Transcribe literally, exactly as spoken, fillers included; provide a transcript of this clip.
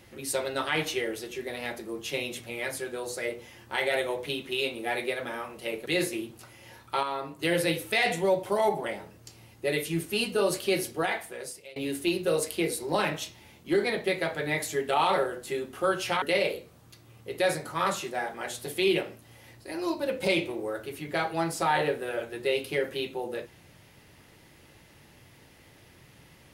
Maybe some in the high chairs that you're going to have to go change pants, or they'll say, I got to go pee-pee, and you got to get them out and take them busy. Um, there's a federal program that if you feed those kids breakfast and you feed those kids lunch, you're going to pick up an extra dollar or two per child a day. It doesn't cost you that much to feed them. So a little bit of paperwork. If you've got one side of the, the daycare people that